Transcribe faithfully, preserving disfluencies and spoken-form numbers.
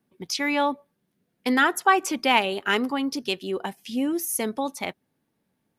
material. And that's why today I'm going to give you a few simple tips